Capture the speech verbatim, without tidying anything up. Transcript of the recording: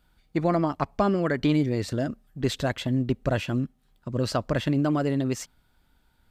இப்போ நம்ம அப்பா அம்மாவோட டீனேஜ் வயசில் டிஸ்ட்ராக்ஷன், டிப்ரெஷன், அப்புறம் சப்ரெஷன் இந்த மாதிரியான விஷயம்